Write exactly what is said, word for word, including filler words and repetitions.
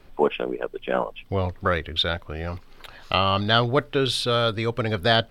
fortunately, we have the challenge. Well, right, exactly, yeah. Um, now, what does uh, the opening of that